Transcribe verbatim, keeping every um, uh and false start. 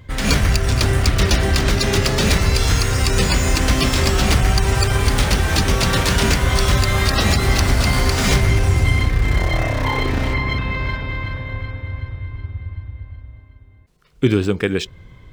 Üdvözlöm, kedves